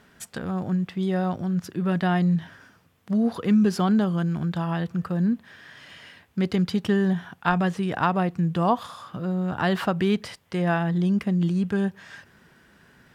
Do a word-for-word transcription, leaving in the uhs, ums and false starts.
und wir uns über dein Buch im Besonderen unterhalten können. Mit dem Titel »Aber sie arbeiten doch«, äh, Alphabet der linken Liebe.